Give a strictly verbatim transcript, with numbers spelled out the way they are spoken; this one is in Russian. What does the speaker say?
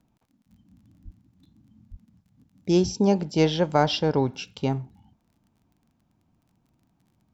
песня где же ваши ручки